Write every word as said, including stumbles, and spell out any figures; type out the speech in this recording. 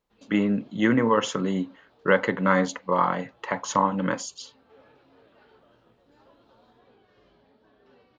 been universally recognized by taxonomists.